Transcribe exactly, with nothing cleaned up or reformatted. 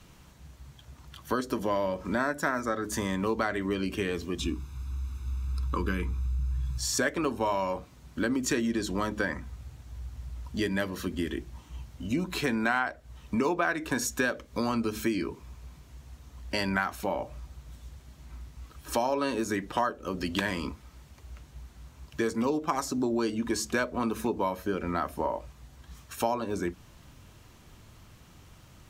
First of all, nine times out of ten, nobody really cares but you. Okay? Second of all, let me tell you this one thing. You'll never forget it. You cannot, nobody can step on the field and not fall. Falling is a part of the game. There's no possible way you can step on the football field and not fall. Falling is a